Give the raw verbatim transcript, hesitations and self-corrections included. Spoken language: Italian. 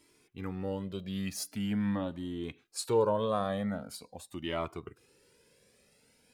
in un mondo di Steam, di store online, ho studiato perché